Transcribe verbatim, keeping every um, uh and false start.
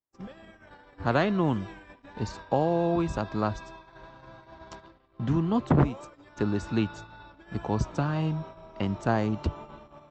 Had I known, it's always at last. Do not wait till it's late, because time and tide